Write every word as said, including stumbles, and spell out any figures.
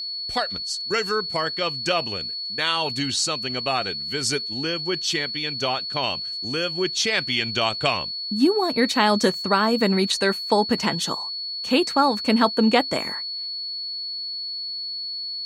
Apartments, River Park of Dublin. Now do something about it. Visit live with champion dot com. live with champion dot com. You want your child to thrive and reach their full potential. K twelve can help them get there.